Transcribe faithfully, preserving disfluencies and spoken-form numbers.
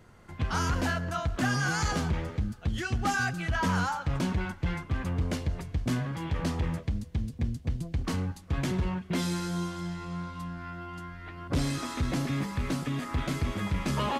I have no doubt you work it out.